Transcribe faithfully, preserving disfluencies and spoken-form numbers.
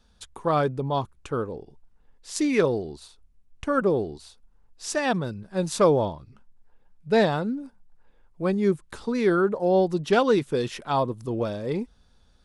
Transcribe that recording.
cried the Mock Turtle. "Seals, turtles, salmon, and so on. Then, when you've cleared all the jellyfish out of the way,